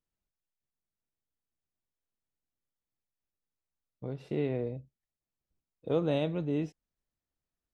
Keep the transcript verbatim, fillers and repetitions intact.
Oxe, eu lembro disso.